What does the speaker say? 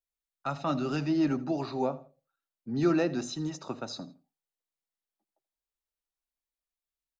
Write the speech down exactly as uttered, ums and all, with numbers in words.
Afin de réveiller le bourgeois, miaulait de sinistre façon.